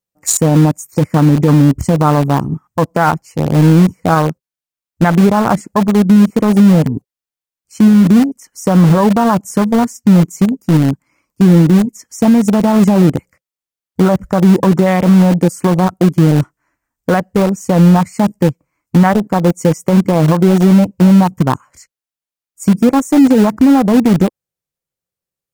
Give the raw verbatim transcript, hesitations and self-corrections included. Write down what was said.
se nad střechami domů převaloval, otáčel, míchal, nabíral až obludných rozměrů. Čím víc jsem hloubala, co vlastně cítím, tím víc se mi zvedal žaludek. Lepkavý odér mě doslova udil. Lepil se na šaty, na rukavice z tenké hověziny i na tvář. Cítila jsem, že jakmile vejdu do